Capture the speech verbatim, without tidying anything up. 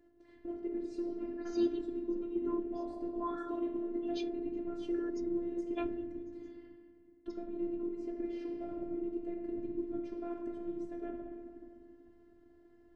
Molte persone si dividono un posto quando invece di chiamazione tu capire come sia cresciuta la community tech di cui faccio parte su Instagram.